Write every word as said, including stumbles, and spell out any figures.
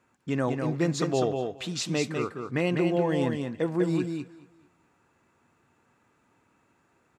You know, you know Invincible, Invincible, Peacemaker, Peacemaker Mandalorian, Mandalorian, every... every